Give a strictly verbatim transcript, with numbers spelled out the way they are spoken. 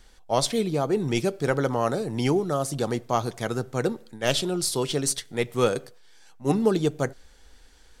ஆஸ்திரேலியாவின் மிக பிரபலமான நியோ நாசி அமைப்பாக கருதப்படும் நேஷனல் சோஷலிஸ்ட் நெட்வொர்க் முன்மொழியப்பட்ட